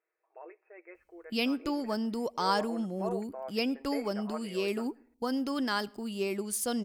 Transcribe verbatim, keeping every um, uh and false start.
ಎಂಟು ಒಂದು ಆರು ಮೂರು ಎಂಟು ಒಂದು ಏಳು ಒಂದು ನಾಲ್ಕು ಏಳು ಸೊನ್ನೆ